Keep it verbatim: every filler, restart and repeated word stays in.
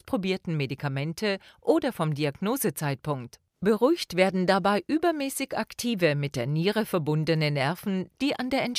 erstprobierten Medikamente oder vom Diagnosezeitpunkt. Beruhigt werden dabei übermäßig aktive, mit der Niere verbundene Nerven, die an der